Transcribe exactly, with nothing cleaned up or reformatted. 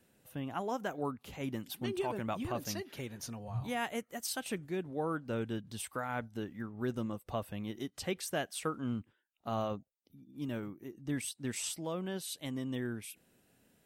I love that word cadence when talking about you puffing. You haven't said cadence in a while. Yeah, it, that's such a good word, though, to describe the your rhythm of puffing. It, it takes that certain, uh, you know, it, there's there's slowness, and then there's